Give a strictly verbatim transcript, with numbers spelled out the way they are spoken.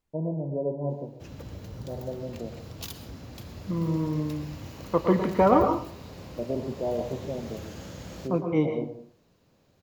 ¿Cuándo me envió los muertos? Normalmente. Mm, ¿papel picado? Papel picado, justamente. Ok.